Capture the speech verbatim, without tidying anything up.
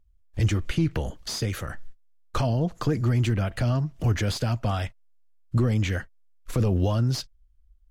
and your people safer. Call, click Grainger dot com, or just stop by. Grainger, for the ones